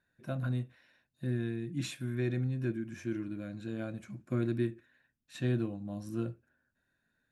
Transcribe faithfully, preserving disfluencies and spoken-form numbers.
Hani e, iş verimini de düşürürdü bence. Yani çok böyle bir şey de olmazdı.